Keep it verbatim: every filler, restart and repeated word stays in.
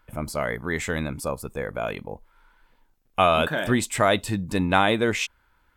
I'm sorry, reassuring themselves that they're valuable. Uh, okay. Threes tried to deny their sh-